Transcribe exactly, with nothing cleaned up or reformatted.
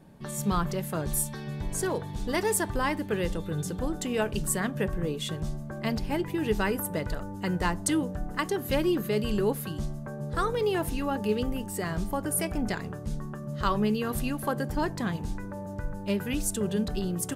Smart efforts. So, let us apply the Pareto principle to your exam preparation and help you revise better, and that too at a very very low fee. How many of you are giving the exam for the second time? How many of you for the third time? Every student aims to